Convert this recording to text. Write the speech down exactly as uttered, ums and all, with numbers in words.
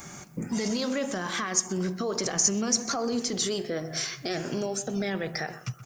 The new river has been reported as the most polluted river in North America.